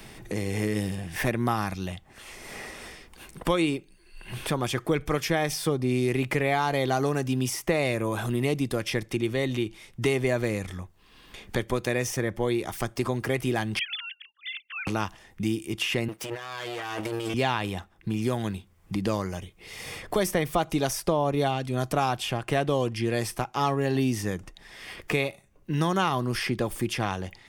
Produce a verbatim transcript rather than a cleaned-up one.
eh, fermarle. Poi insomma c'è quel processo di ricreare l'alone di mistero, e un inedito a certi livelli deve averlo per poter essere poi a fatti concreti lanciato di centinaia di migliaia, milioni di dollari. Questa è infatti la storia di una traccia che ad oggi resta unreleased, che non ha un'uscita ufficiale,